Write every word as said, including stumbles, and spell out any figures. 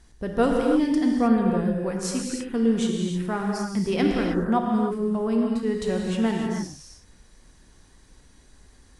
But both England and Brandenburg were in secret collusion with France, and the Emperor would not move owing to the Turkish menace.